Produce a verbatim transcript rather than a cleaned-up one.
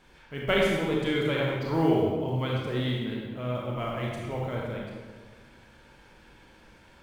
I mean, basically what they do is they have a draw on Wednesday evening, uh, about eight o'clock, I think.